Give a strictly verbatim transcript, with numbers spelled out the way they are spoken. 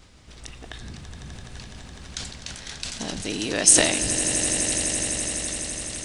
of the U S A.